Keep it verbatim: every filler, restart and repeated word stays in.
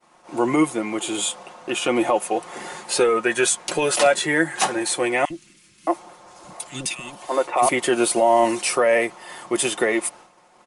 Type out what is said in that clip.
remove them, which is extremely helpful. So they just pull this latch here and they swing out. Oh. On the top, on the top. Feature this long tray, which is great